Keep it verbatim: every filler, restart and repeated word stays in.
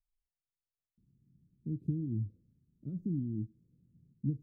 Okay, after you